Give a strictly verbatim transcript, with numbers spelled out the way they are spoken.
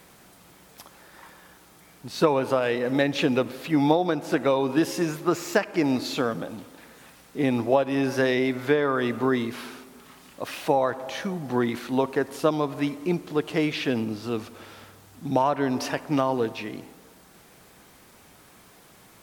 So as I mentioned a few moments ago, this is the second sermon in what is a very brief, a far too brief look at some of the implications of modern technology.